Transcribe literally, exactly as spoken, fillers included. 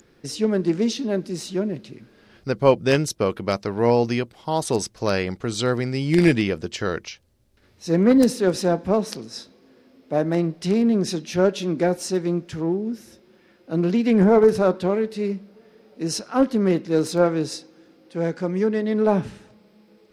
This human division and disunity. The Pope then spoke about the role the apostles play in preserving the unity of the Church. The ministry of the apostles, by maintaining the Church in God's saving truth and leading her with authority, is ultimately a service to her communion in love.